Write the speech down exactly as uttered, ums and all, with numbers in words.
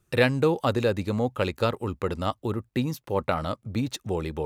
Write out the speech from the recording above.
രണ്ടോ അതിലധികമോ കളിക്കാർ ഉൾപ്പെടുന്ന ഒരു ടീം സ്പോർട്ടാണ് ബീച്ച് വോളിബോൾ.